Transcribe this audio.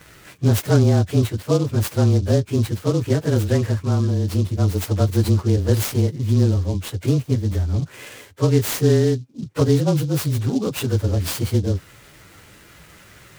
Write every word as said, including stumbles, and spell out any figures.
Na stronie A pięć utworów, na stronie B pięć utworów. Ja teraz w rękach mam, dzięki Wam za co bardzo dziękuję, wersję winylową, przepięknie wydaną. Powiedz, podejrzewam, że dosyć długo przygotowaliście się do